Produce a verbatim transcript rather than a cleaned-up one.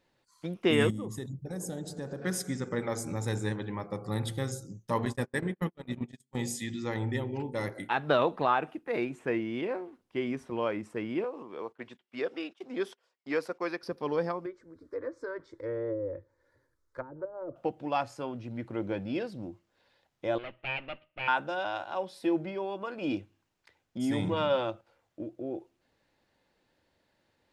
Entendo. E seria interessante ter até pesquisa para ir nas, nas reservas de Mata Atlânticas, talvez tenha até micro-organismos desconhecidos ainda em algum lugar aqui. Ah, não, claro que tem. Isso aí, que isso, Ló, isso aí eu, eu acredito piamente nisso. E essa coisa que você falou é realmente muito interessante. É, cada população de micro-organismo, ela está adaptada ao seu bioma ali. E Sim. uma, o, o-